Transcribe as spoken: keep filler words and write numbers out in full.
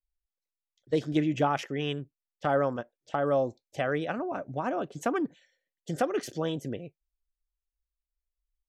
They can give you Josh Green, Tyrell, Tyrell Terry. I don't know why. Why do I? Can someone, can someone explain to me